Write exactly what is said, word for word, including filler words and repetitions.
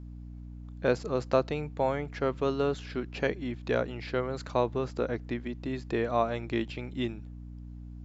as A starting point travellers should check if their insurance covers the activities they are engaging in